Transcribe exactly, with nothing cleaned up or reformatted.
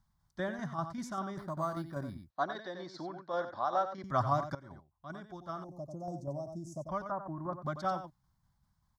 તેણે હાથી સામે સવારી કરી અને તેની સૂંઢ પર ભાલાથી પ્રહાર કર્યો અને પોતાનો કચડાઈ જવાથી સફળતાપૂર્વક બચાવ